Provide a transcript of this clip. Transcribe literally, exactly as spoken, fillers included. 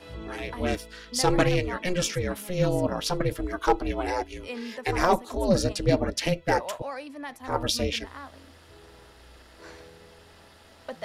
right, with somebody in your industry or field or somebody from your company, what have you. And how cool is it to be able to take that conversation